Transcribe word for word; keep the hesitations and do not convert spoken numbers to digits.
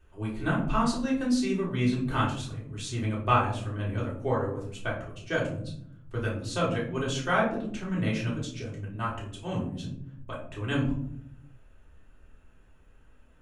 We cannot possibly conceive a reason consciously receiving a bias from any other quarter with respect to its judgments, for then the subject would ascribe the determination of its judgment not to its own reason, but to an impulse.